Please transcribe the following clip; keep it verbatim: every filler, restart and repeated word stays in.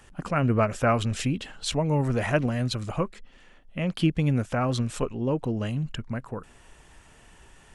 I climbed about a thousand feet, swung over the headlands of the hook, and keeping in the thousand-foot local lane, took my course.